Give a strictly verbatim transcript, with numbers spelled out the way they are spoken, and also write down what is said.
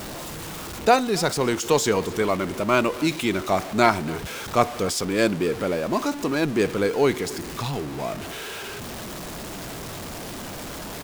Tämän lisäksi oli yksi tosi outo tilanne, mitä mä en ole ikinä kat- nähnyt kattoessani N B A-pelejä. Mä oon kattonut N B A-pelejä oikeasti kauan.